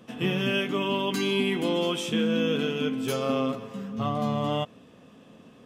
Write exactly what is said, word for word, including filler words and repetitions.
Jego miłosierdzia.